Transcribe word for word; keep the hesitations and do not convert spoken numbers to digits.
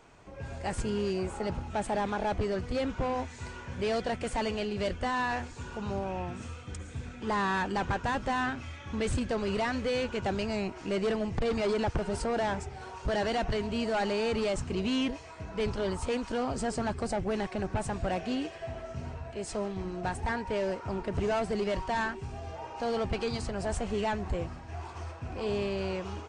Así se les pasará más rápido el tiempo, de otras que salen en libertad, como la, la patata, un besito muy grande, que también eh, le dieron un premio ayer las profesoras por haber aprendido a leer y a escribir dentro del centro. Esas son las cosas buenas que nos pasan por aquí, que son bastante, aunque privados de libertad, todo lo pequeño se nos hace gigante. Eh,